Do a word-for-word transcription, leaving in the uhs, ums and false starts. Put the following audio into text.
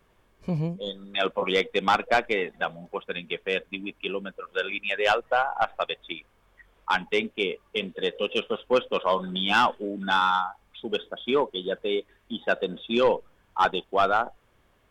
Uh-huh. En el projecte marca que damunt pues, tenim que fer divuit quilòmetres de línia d'alta fins a Betxí. Entenc que entre tots aquests puestos on hi ha una subestació que ja té aquesta atenció adequada,